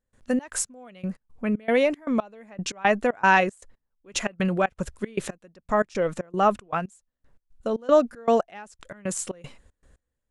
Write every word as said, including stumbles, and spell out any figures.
The next morning, when Mary and her mother had dried their eyes, which had been wet with grief at the departure of their loved ones, the little girl asked earnestly,